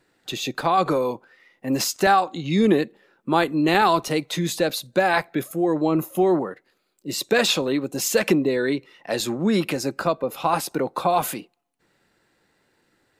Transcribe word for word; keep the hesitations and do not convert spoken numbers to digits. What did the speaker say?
to Chicago, and the stout unit might now take two steps back before one forward, especially with the secondary as weak as a cup of hospital coffee.